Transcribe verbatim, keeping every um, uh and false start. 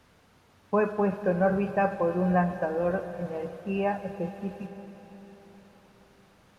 Fue puesto en órbita por un lanzador energía específico.